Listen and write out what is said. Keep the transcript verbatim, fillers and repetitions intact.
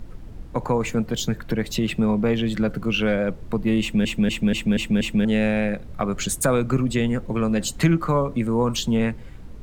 okołoświątecznych, które chcieliśmy obejrzeć, dlatego że podjęliśmy myśmy, myśmy, myśmy, nie, aby przez cały grudzień oglądać tylko i wyłącznie